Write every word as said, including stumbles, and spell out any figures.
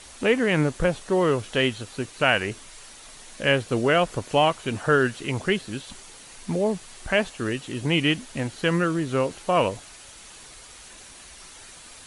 Later in the pastoral stage of society, as the wealth of flocks and herds increases, more pasturage is needed and similar results follow.